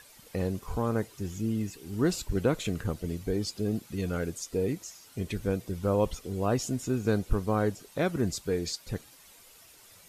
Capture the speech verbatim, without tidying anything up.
and chronic disease risk reduction company based in the United States. Intervent develops, licenses, and provides evidence-based tech